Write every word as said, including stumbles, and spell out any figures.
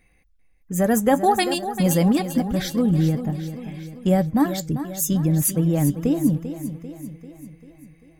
За разговорами незаметно прошло лето, и однажды, сидя на своей антенне,